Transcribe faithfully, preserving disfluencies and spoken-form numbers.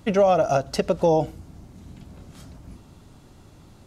We draw a, a typical